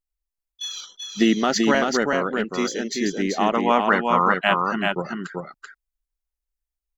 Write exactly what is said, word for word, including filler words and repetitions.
The Muskrat, the Muskrat River, River empties into the Ottawa, Ottawa River, River at Pembroke. At Pembroke.